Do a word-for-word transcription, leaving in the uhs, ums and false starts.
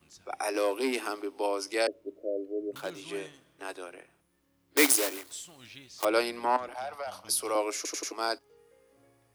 و علاقه‌ای هم به بازگشت به کالبد خدیجه نداره. بگذاریم. حالا این مار هر وقت به سراغش اومد